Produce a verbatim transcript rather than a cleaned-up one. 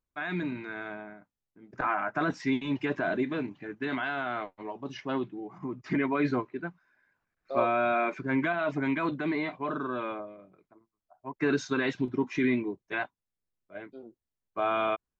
معايا من آه، من بتاع ثلاث سنين كده تقريبا. كانت الدنيا معايا ملخبطه شويه ود- والدنيا بايظه وكده. ف... اه. فكان جه فكان جه قدامي ايه حوار، آه، كان حوار كده لسه طالع اسمه دروب شيبينج وبتاع، فاهم. مم.